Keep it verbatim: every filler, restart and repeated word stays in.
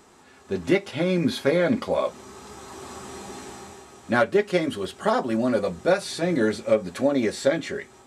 the Dick Haymes Fan Club. Now, Dick Haymes was probably one of the best singers of the twentieth century.